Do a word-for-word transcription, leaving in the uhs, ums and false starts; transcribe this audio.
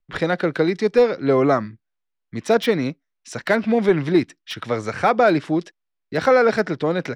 מבחינה כלכלית יותר לעולם. מצד שני, שחקן כמו ון וליט, שכבר זכה באליפות, יכל ללכת לטוענת